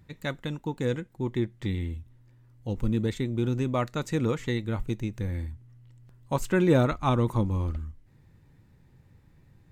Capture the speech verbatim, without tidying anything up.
Captain কুকের কুটিরটি। ঔপনিবেশিক বিরোধী বার্তা ছিল সেই গ্রাফিতিতে। অস্ট্রেলিয়ার আরও খবর।